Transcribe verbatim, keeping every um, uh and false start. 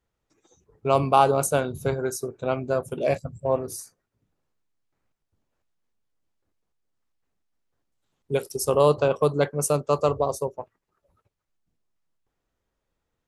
لما بعد مثلا الفهرس والكلام ده في الآخر خالص. الاختصارات هياخد لك مثلا تلات أربع صفح.